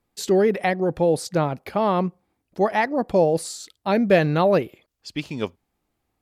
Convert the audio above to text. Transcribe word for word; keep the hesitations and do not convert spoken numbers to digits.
story at agripulse dot com. For AgriPulse, I'm Ben Nuelle. Speaking of